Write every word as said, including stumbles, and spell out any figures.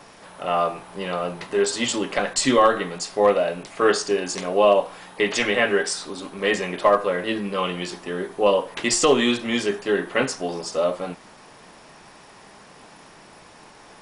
Um, you know, there's usually kind of two arguments for that. And first is, you know, well, okay, Jimi Hendrix was an amazing guitar player and he didn't know any music theory. Well, he still used music theory principles and stuff, and